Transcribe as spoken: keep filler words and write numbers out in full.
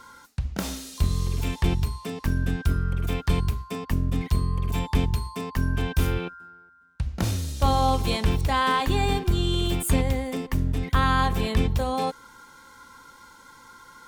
Powiem w tajemnicy, a wiem to.